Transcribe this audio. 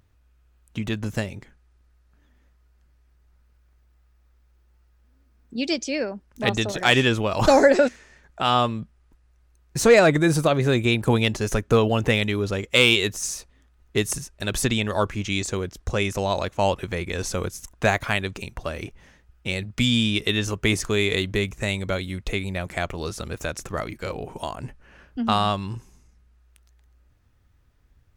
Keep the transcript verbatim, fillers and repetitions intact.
You did the thing. You did too. Well, I did. Sort of. I did as well. Sort of. um. So yeah, like this is obviously a game going into this. Like the one thing I knew was like, a it's it's an Obsidian R P G, so it plays a lot like Fallout New Vegas, so it's that kind of gameplay. And B, it is basically a big thing about you taking down capitalism if that's the route you go on. Mm-hmm. Um.